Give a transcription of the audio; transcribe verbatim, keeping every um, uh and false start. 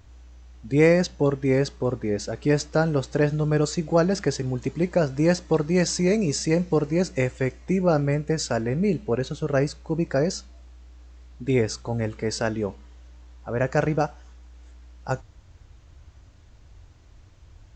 diez por diez por diez. Aquí están los tres números iguales que si multiplicas diez por diez, cien, y cien por diez efectivamente sale mil. Por eso su raíz cúbica es diez, con el que salió. A ver acá arriba.